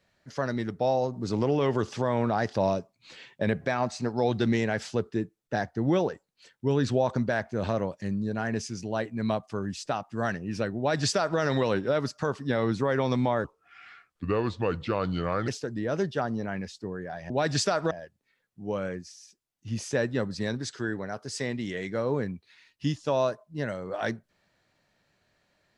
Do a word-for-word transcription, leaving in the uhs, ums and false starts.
in front of me. The ball was a little overthrown, I thought, and it bounced and it rolled to me, and I flipped it back to Willie. Willie's walking back to the huddle, and Unitas is lighting him up for he stopped running. He's like, why'd you stop running, Willie? That was perfect. You know, it was right on the mark. But that was my John Unitas. The other John Unitas story I had, why'd you stop running, was he said, you know, it was the end of his career. He went out to San Diego, and he thought, you know, I